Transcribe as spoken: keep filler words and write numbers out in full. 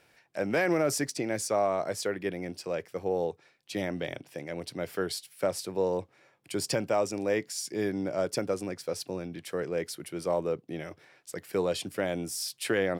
And then when I was sixteen, I saw, I started getting into like the whole jam band thing. I went to my first festival, which was ten thousand Lakes in uh, ten thousand Lakes Festival in Detroit Lakes, which was all the, you know, it's like Phil Lesh and Friends, Trey on